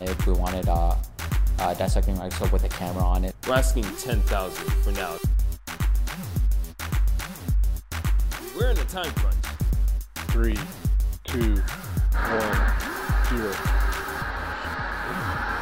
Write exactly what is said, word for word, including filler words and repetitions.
If we wanted a, a dissecting microscope with a camera on it. We're asking ten thousand for now. We're in a time crunch. Three, two, one, zero.